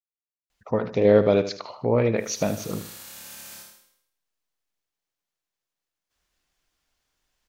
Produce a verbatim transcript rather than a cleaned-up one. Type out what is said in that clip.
Port there, but it's quite expensive.